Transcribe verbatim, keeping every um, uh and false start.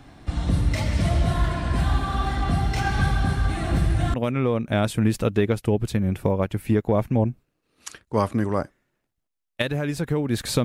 Rønnelund er journalist og dækker Storbritannien for Radio fire. God aften, morgen. God aften, Nikolaj. Er det her lige så kaotisk som